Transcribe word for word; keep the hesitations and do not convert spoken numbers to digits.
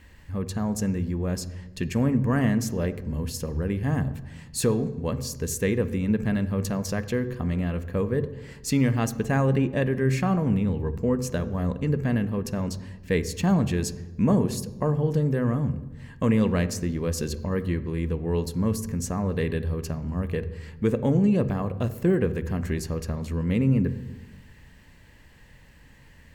hotels in the U S to join brands like most already have. So what's the state of the independent hotel sector coming out of COVID? Senior hospitality editor Sean O'Neill reports that while independent hotels face challenges, most are holding their own. O'Neill writes the U S is arguably the world's most consolidated hotel market, with only about a third of the country's hotels remaining independent.